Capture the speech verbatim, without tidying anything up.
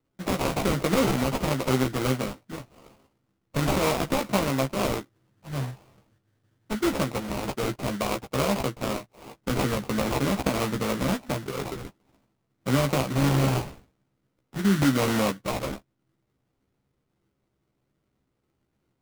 Let's try and over-deliver. Yeah. And so at that point I'm like, oh, I do something wrong, so come back, but I also kind of thinking of promotion, that's not over-deliver, that's not good. And I thought, no, you need to do more about it.